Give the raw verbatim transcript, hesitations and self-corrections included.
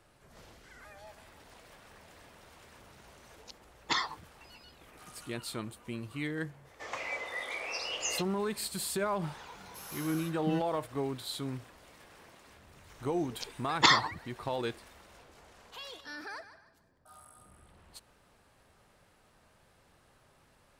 Let's get something here. Some relics to sell. We will need a lot of gold soon. Gold, maca, you call it.